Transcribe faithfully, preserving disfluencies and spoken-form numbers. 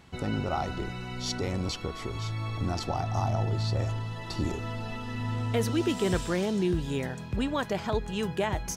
Thing that I do, stay in the scriptures, and that's why I always say it to you. As we begin a brand new year, we want to help you get